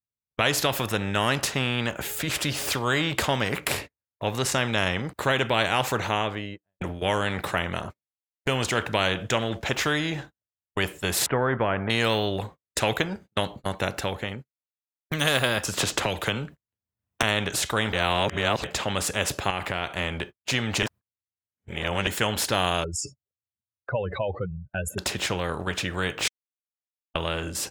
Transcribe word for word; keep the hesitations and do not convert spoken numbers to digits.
based off of the nineteen fifty-three comic of the same name, created by Alfred Harvey and Warren Kramer. The film was directed by Donald Petrie, with the story by Neil Tolkien. Not not that Tolkien. It's just Tolkien. And screenplay by Thomas S. Parker and Jim J. Neil, and the film stars Macaulay Culkin as the titular Richie Rich, as well as